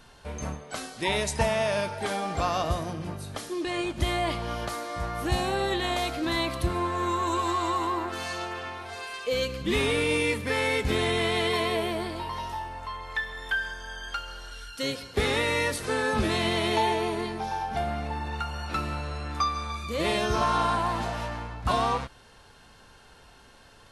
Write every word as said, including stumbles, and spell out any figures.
Det sterke band. Bij dich voel ik mij toe. Ik blijf bij dich. Dich bist voor mij. De